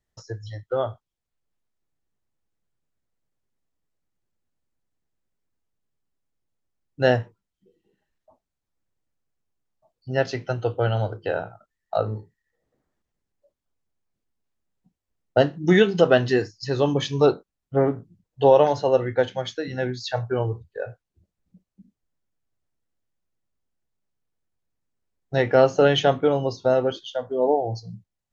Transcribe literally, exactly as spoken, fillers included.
bahsedeceğiz değil mi? Ne? Gerçekten top oynamadık ya. Abi, ben bu yıl da bence sezon başında böyle doğramasalar birkaç maçta yine biz şampiyon olurduk ya. Ne Galatasaray'ın şampiyon olması, Fenerbahçe'nin şampiyon olamaması mı?